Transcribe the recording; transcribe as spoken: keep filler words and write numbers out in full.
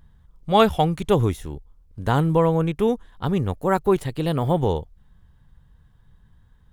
মই শংকিত হৈছো! দান-বৰঙনিটো আমি নকৰাকৈ থাকিলে নহ'ব।